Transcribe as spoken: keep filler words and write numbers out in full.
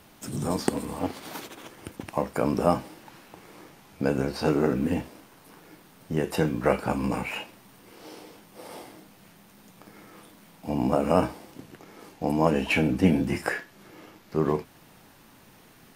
Daha sonra arkamda medreselerini yetim bırakanlar, onlara, onlar için dimdik durup